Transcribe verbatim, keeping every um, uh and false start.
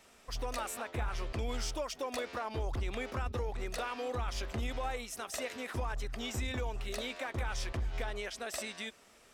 Что нас накажут, ну и что, что мы промокнем, мы продрогнем до мурашек. Не боись, на всех не хватит ни зеленки, ни какашек. Конечно, сидит